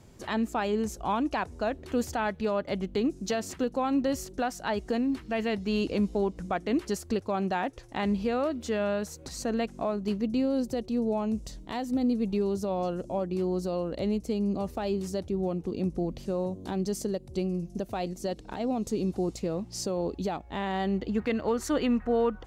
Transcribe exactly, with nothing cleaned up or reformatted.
and files on CapCut to start your editing. Just click on this plus icon right at the import button. Just click on that, and here just select all the videos that you want, as many videos or audios or anything or files that you want to import here. I'm just selecting the files that I want to import here. So yeah, and you can also import